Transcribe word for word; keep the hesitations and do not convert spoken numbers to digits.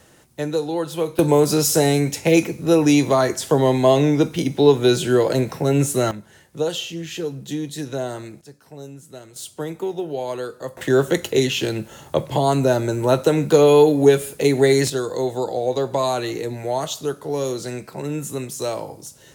And the Lord spoke to Moses, saying, take the Levites from among the people of Israel and cleanse them. Thus you shall do to them to cleanse them. Sprinkle the water of purification upon them, and let them go with a razor over all their body, and wash their clothes and cleanse themselves.